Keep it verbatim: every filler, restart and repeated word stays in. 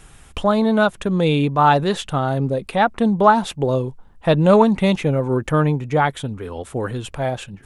plain enough to me by this time that Captain Blastblow had no intention of returning to Jacksonville for his passengers.